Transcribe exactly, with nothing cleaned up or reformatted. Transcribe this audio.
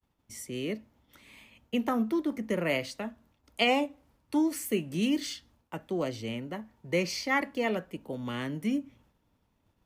ser, então tudo o que te resta é tu seguires a tua agenda, deixar que ela te comande